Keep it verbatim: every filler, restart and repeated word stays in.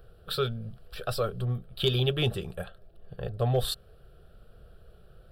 Så, alltså, de, Chiellini blir inte yngre. De måste